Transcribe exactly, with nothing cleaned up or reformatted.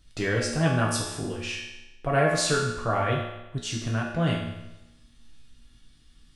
Dearest, I am not so foolish, but I have a certain pride which you cannot blame.